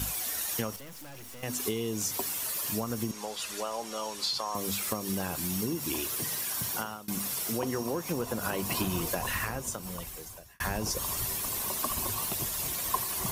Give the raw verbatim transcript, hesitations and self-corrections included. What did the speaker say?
You know, Dance Magic Dance is one of the most well-known songs from that movie. Um, when you're working with an I P that has something like this, that has